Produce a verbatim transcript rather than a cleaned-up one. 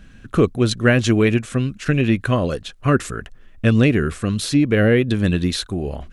Cook was graduated from Trinity College, Hartford, and later from Seabury Divinity School.